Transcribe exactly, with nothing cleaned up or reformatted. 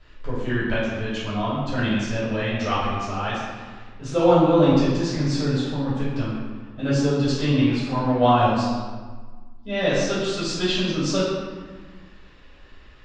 Porfiry Petrovitch went on, turning his head away and dropping his eyes, as though unwilling to disconcert his former victim, and as though disdaining his former wiles. "Yes, such suspicions and such